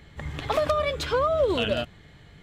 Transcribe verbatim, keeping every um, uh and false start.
Oh my god, and Toad!